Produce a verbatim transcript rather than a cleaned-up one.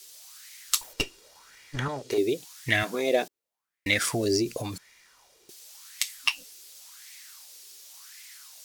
Nahotebi nahwera nefuzi om